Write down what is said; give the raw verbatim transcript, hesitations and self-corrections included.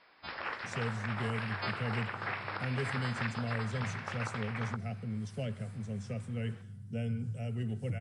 Services will be able to be covered, and if the meeting tomorrow is unsuccessful or it doesn't happen and the strike happens on Saturday, then uh, we will put out